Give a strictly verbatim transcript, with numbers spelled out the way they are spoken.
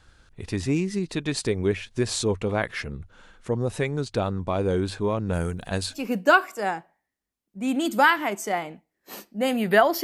It is easy to distinguish this sort of action from the things done by those who are known as... Je gedachten die niet waarheid zijn, neem je wel